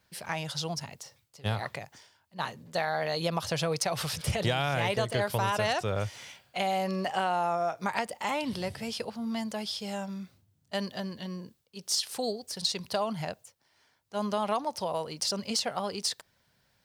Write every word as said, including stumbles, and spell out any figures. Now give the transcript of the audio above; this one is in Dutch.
aan je gezondheid te ja. werken. Nou, daar, jij mag er zoiets over vertellen. Ja, jij ik, dat ik ervaren hebt. Uh... En, uh, maar uiteindelijk, weet je, op het moment dat je um, een, een, een iets voelt, een symptoom hebt, dan, dan rammelt er al iets. Dan is er al iets